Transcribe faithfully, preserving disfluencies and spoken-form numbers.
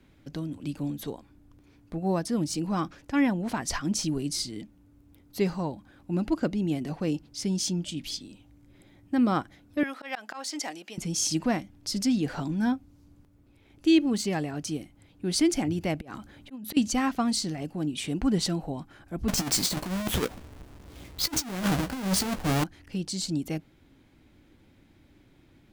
都努力工作。不过这种情况当然无法长期维持，最后我们不可避免的会身心俱疲。那么要如何让高生产力变成习惯，持之以恒呢？第一步是要了解，有生产力代表用最佳方式来过你全部的生活，而不仅只是工作。设计良好的个人生活可以支持你在